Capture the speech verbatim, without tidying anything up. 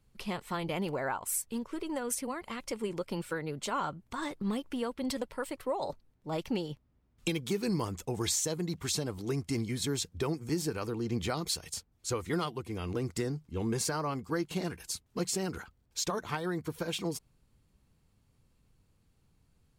can't find anywhere else, including those who aren't actively looking for a new job, but might be open to the perfect role, like me. In a given month, over seventy percent of LinkedIn users don't visit other leading job sites. So if you're not looking on LinkedIn, you'll miss out on great candidates, like Sandra. Start hiring professionals.